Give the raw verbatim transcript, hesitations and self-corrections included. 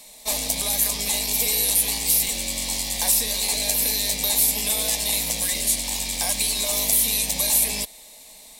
I be low key, but